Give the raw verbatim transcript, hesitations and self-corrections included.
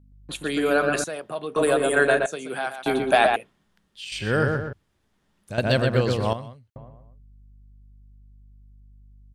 for you, and I'm going to say it publicly on the internet, so you have to back it. Sure. That, that never, never goes, goes wrong. wrong.